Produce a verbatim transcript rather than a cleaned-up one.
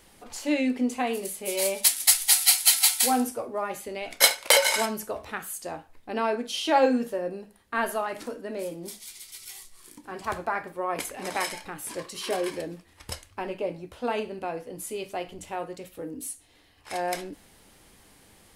Two containers here. One's got rice in it, one's got pasta. And I would show them as I put them in, and have a bag of rice and a bag of pasta to show them. And again, you play them both and see if they can tell the difference. Um,